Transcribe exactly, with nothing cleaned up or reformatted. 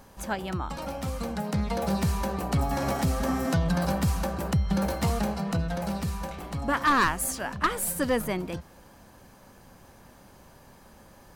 تا ما. به عصر عصر زندگی